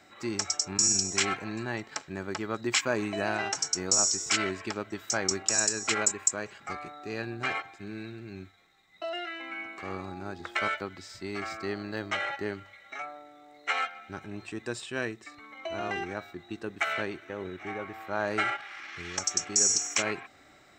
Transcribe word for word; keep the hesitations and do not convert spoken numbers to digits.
Mm, day and night, never give up the fight. Ah, you have to see us give up the fight. We can't just give up the fight. Okay, day and night. Mm. Corona just fucked up the system. Them, them. Nothing treat us right. Oh, we have to beat up the fight. Yeah, we beat up the fight. We have to beat up the fight.